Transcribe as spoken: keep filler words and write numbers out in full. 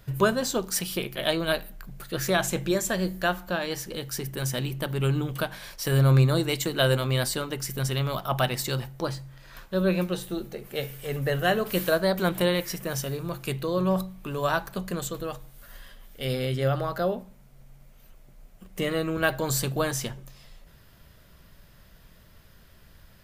Después de eso hay una, o sea, se piensa que Kafka es existencialista, pero él nunca se denominó, y de hecho la denominación de existencialismo apareció después. Por ejemplo, si tú, te, en verdad lo que trata de plantear el existencialismo es que todos los, los actos que nosotros eh, llevamos a cabo tienen una consecuencia.